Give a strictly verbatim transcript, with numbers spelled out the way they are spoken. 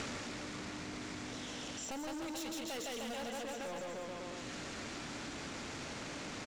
Самый лучший китайский маршрут.